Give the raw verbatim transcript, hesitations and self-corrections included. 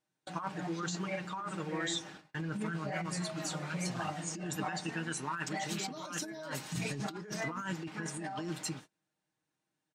Pop the horse, someone get a car for the horse, and in the final analysis with some insight. Theater's the best because it's live. We change the lives, and theater thrives because we live together.